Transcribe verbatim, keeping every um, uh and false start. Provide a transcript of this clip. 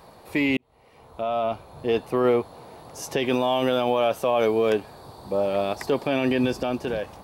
feed uh, it through. It's taking longer than what I thought it would, but uh, still plan on getting this done today.